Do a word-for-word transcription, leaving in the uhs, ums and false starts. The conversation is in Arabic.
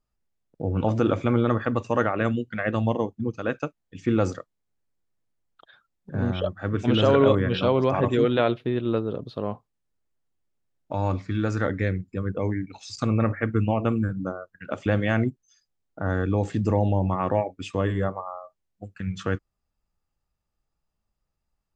ومن افضل الافلام اللي انا بحب اتفرج عليها ممكن اعيدها مره واثنين وثلاثه الفيل الازرق. مش أه بحب الفيل مش الازرق قوي، اول يعني مش لو اول واحد تعرفه. يقول لي على الفيل الازرق بصراحه. اه الفيل الازرق جامد جامد قوي، خصوصا ان انا بحب النوع ده من ال- من الافلام يعني. آه، اللي هو فيه دراما مع رعب شويه، مع ممكن شويه